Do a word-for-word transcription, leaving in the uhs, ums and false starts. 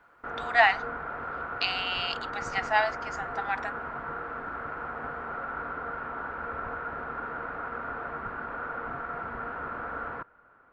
natural, eh, y pues ya sabes que Santa Marta